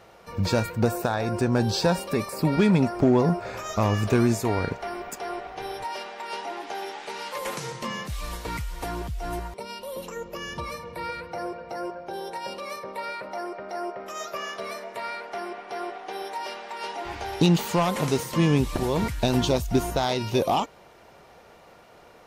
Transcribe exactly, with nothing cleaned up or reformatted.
just beside the majestic swimming pool of the resort. In front of the swimming pool and just beside the